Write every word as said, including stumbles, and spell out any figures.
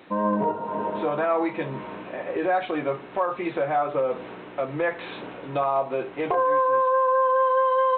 So now we can, it actually, the Farfisa has a, a mix knob that introduces